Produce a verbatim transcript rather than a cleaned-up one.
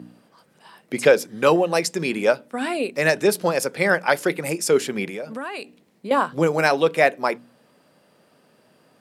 Because no one likes the media. Right. And at this point, as a parent, I freaking hate social media. Right. Yeah. When when I look at my